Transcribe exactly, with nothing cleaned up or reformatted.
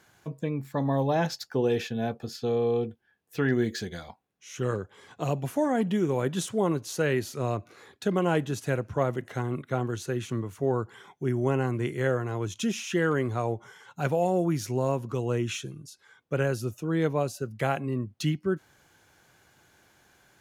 something from our last Galatian episode three weeks ago. Sure. Uh, before I do, though, I just wanted to say, uh, Tim and I just had a private con- conversation before we went on the air, and I was just sharing how I've always loved Galatians, but as the three of us have gotten in deeper